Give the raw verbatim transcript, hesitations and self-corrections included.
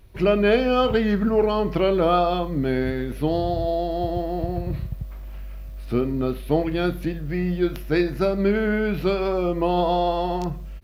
L'année arrive, nous rentre à la maison. Ce ne sont rien, Sylvie, ces amusements.